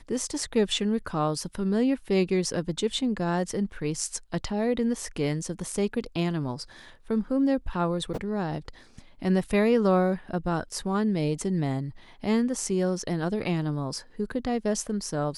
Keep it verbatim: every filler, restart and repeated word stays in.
This description recalls the familiar figures of Egyptian gods and priests attired in the skins of the sacred animals from whom their powers were derived, and the fairy lore about swan maids and men, and the seals and other animals who could divest themselves